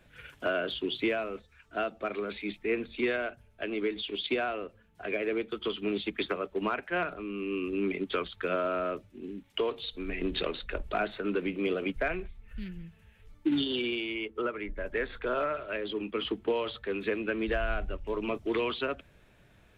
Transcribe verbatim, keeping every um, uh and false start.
eh, socials, eh, per l'assistència a nivell social a gairebé tots els municipis de la comarca, menys els que tots, menys els que passen de vint mil habitants. Mm-hmm. I la veritat és que és un pressupost que ens hem de mirar de forma curosa